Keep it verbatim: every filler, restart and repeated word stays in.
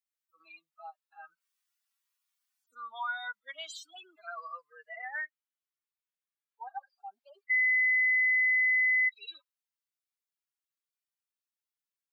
me, but um, some more British lingo over there. Well, that was something. Cute.